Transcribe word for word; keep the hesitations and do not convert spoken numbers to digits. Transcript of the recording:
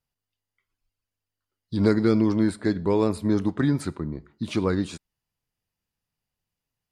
Иногда нужно искать баланс между принципами и человеческим.